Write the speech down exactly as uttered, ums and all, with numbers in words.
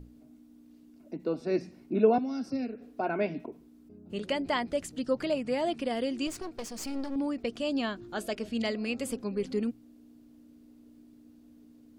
Entonces, y lo vamos a hacer para México. El cantante explicó que la idea de crear el disco empezó siendo muy pequeña, hasta que finalmente se convirtió en un